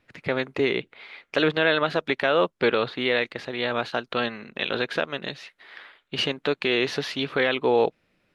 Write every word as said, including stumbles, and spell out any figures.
Prácticamente, tal vez no era el más aplicado, pero sí era el que salía más alto en, en los exámenes. Y siento que eso sí fue algo